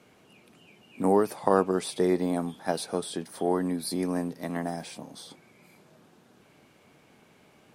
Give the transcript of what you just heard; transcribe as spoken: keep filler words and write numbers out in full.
North Harbour Stadium has hosted four New Zealand internationals.